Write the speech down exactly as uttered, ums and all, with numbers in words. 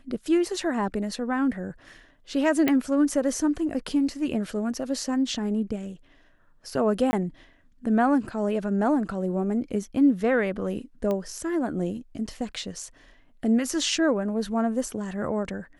diffuses her happiness around her. She has an influence that is something akin to the influence of a sunshiny day. So again, the melancholy of a melancholy woman is invariably, though silently, infectious, and Missus Sherwin was one of this latter order.